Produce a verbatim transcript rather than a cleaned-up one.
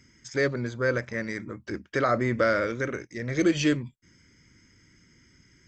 التسلية بالنسبة لك يعني بت- بتلعب ايه بقى غير يعني غير الجيم؟